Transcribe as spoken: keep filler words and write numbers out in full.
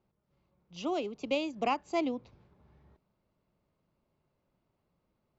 джой у тебя есть брат салют